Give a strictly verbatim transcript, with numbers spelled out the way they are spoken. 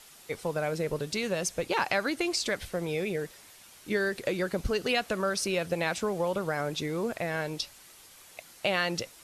grateful that I was able to do this. But yeah, everything's stripped from you. You're you're you're completely at the mercy of the natural world around you, and and